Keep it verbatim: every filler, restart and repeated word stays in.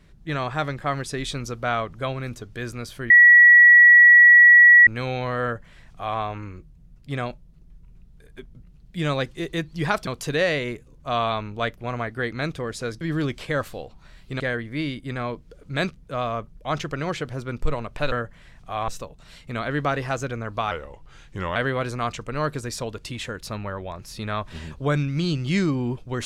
you know, having conversations about going into business for your entrepreneur, um, you know, you know, like it, it you have to know today, um, like one of my great mentors says, be really careful. You know, Gary Vee, you know, men, uh, entrepreneurship has been put on a pedestal. Uh, still, you know, everybody has it in their bio. You know, everybody's an entrepreneur because they sold a T-shirt somewhere once. You know, mm-hmm. when me and you were